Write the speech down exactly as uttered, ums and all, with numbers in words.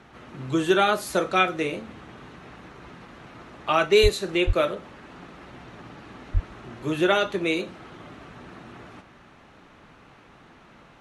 गुजरात सरकार ने आदेश देकर गुजरात में